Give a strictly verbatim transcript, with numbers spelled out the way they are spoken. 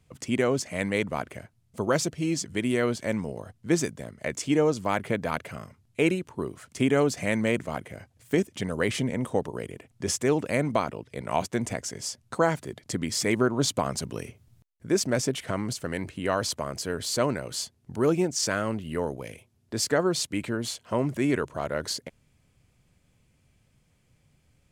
of Tito's Handmade Vodka. For recipes, videos, and more, visit them at titos vodka dot com. eighty proof Tito's Handmade Vodka, fifth Generation Incorporated, distilled and bottled in Austin, Texas, crafted to be savored responsibly. This message comes from N P R sponsor Sonos. Brilliant sound your way. Discover speakers, home theater products,